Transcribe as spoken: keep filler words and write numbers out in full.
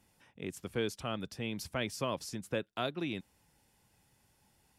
It's the first time the teams face off since that ugly